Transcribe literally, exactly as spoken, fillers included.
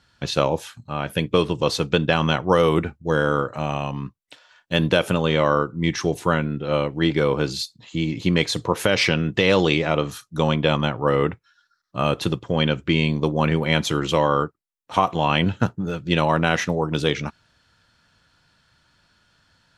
myself. Uh, I think both of us have been down that road where, um, and definitely our mutual friend uh, Rigo has he he makes a profession daily out of going down that road uh, to the point of being the one who answers our hotline, the, you know, our national organization.